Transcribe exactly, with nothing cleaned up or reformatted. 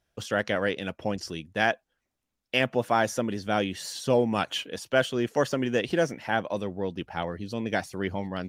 strikeout rate in a points league. That amplifies somebody's value so much, especially for somebody that he doesn't have otherworldly power. He's only got three home runs.